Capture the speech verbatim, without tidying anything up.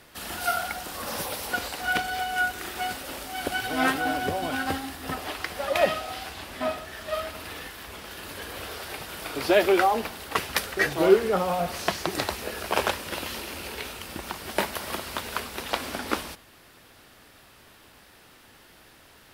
Wat zeg je dan? Beunhaas.